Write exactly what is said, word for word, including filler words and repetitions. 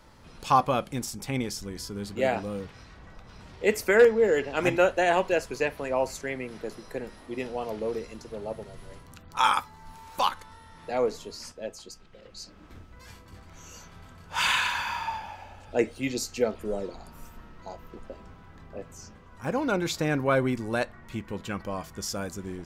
pop up instantaneously, so there's a bit yeah. of a load. It's very weird. I mean, that help desk was definitely all streaming because we couldn't, we didn't want to load it into the level memory. Ah, fuck. That was just, that's just embarrassing. Like, you just jumped right off, off the thing. That's. I don't understand why we let people jump off the sides of these.